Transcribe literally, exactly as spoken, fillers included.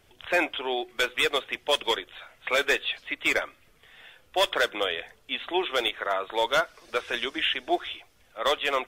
Centru bezbjednosti Podgorica sljedeće, citiram: potrebno je iz službenih razloga da se Ljubiši Buhi, rođenom